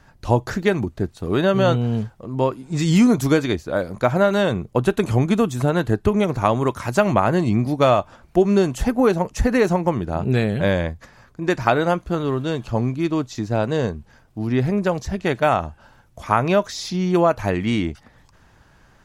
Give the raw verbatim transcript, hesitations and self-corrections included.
더 크게는 못했죠. 왜냐하면 음. 뭐 이제 이유는 두 가지가 있어요. 그러니까 하나는 어쨌든 경기도지사는 대통령 다음으로 가장 많은 인구가 뽑는 최고의 선, 최대의 선거입니다. 네. 네. 근데 다른 한편으로는 경기도지사는 우리 행정 체계가 광역시와 달리